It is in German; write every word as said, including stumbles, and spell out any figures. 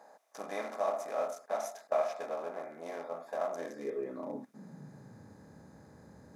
Zudem trat sie als Gastdarstellerin in mehreren Fernsehserien auf.